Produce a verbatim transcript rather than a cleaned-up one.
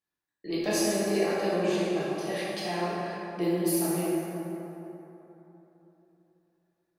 Les personnalités interrogées par Pierre Ricard dénoncent sa mère.